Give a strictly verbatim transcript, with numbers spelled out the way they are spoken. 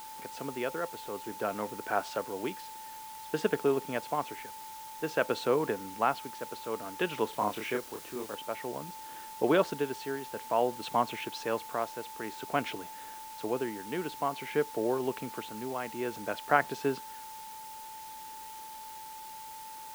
Look at some of the other episodes we've done over the past several weeks, specifically looking at sponsorship. This episode and last week's episode on digital sponsorship were two of our special ones, but we also did a series that followed the sponsorship sales process pretty sequentially. So whether you're new to sponsorship or looking for some new ideas and best practices,